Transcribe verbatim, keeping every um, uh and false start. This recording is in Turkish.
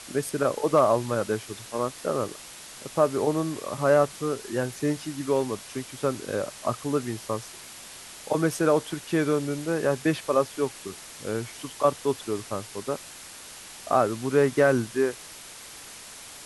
Mesela o da Almanya'da yaşıyordu falan filan ama e, tabii onun hayatı yani seninki gibi olmadı. Çünkü sen e, akıllı bir insansın. O mesela o Türkiye'ye döndüğünde yani beş parası yoktu. E, Stuttgart'ta oturuyordu kanka o da. Abi buraya geldi.